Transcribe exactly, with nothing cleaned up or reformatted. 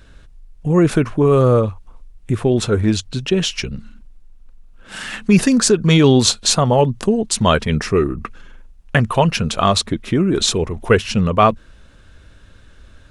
Or if it were, if also his digestion? Methinks at meals some odd thoughts might intrude, and conscience ask a curious sort of question about